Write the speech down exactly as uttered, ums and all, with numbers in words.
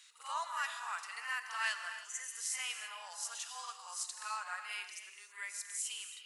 With all my heart, and in that dialect, this is the same in all, such holocaust to God I made as the new grace beseemed.